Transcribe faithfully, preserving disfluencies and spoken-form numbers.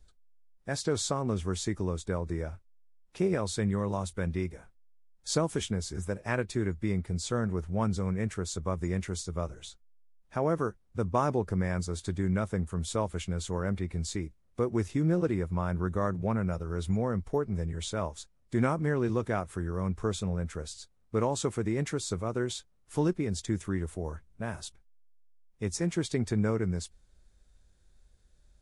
Estos son los versículos del día. Que el Señor los bendiga. Selfishness is that attitude of being concerned with one's own interests above the interests of others. However, the Bible commands us to do nothing from selfishness or empty conceit, but with humility of mind regard one another as more important than yourselves. Do not merely look out for your own personal interests, but also for the interests of others. Philippians two three to four, N A S B. It's interesting to note in this